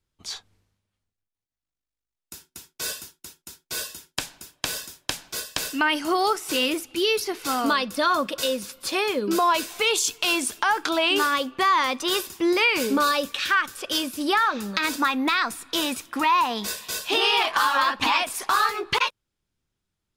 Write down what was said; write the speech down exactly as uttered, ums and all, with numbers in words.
My horse is beautiful. My dog is too. My fish is ugly. My bird is blue. My cat is young. And my mouse is grey. Here are our pets on Pet